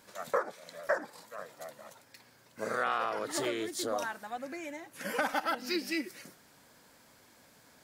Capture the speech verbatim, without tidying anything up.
Bravo Ciccio. Guarda, vado bene? Sì, sì.